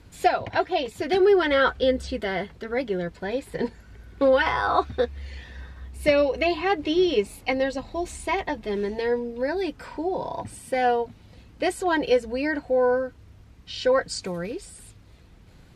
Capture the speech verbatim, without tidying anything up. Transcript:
So, okay, so then we went out into the, the regular place and, well, so they had these and there's a whole set of them and they're really cool. So this one is Weird Horror Short Stories.